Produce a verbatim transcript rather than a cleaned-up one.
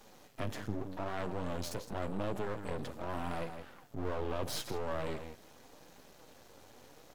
and who I was, that my mother and I were a love story.